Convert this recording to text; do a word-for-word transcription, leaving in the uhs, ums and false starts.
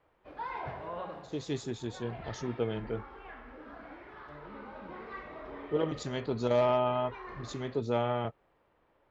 Sì, sì, sì, sì, sì, assolutamente. Quello mi ci metto già, mi ci metto già